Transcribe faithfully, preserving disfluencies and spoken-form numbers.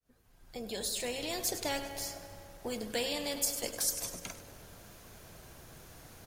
And the Australians attacked with bayonets fixed.